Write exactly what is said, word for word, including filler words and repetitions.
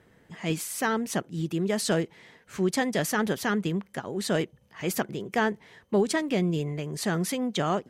係三十二點一歲，父親就三十三點九歲。喺十年間，母親嘅年齡上升咗